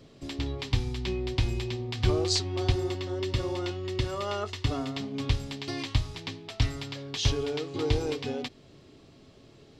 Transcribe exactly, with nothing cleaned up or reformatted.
'Cause man, I know, I know I found. Should have read that.